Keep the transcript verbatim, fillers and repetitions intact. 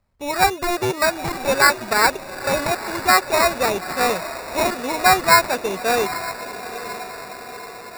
पूरन देवी मंदिर गेलाक बाद पहले पूजा कयल जाइत छै, फिर घूमल जा सकैत अछि।